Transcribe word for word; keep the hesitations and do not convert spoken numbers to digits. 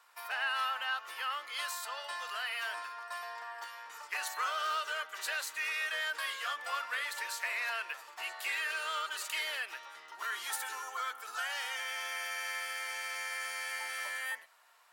Found out the youngest sold the land. His brother protested and the young one raised his hand. He killed his skin where he used to work the land.